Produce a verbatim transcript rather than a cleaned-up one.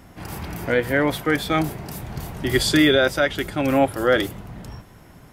Right here, we'll spray some. You can see that's actually coming off already.